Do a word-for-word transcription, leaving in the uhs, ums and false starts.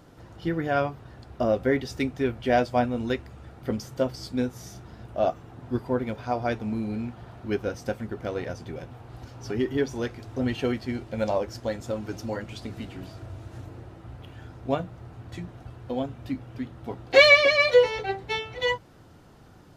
Here we have a very distinctive jazz violin lick from Stuff Smith's uh, recording of How High the Moon with uh, Stefan Grappelli as a duet. So here, here's the lick. Let me show you two, and then I'll explain some of its more interesting features. One, two, one, two, three, four.